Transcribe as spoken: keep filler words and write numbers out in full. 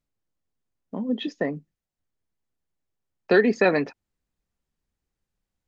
Oh, interesting. thirty-seven.